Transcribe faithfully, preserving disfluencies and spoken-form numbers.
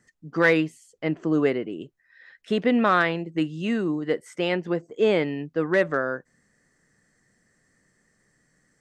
grace, and fluidity. Keep in mind the you that stands within the river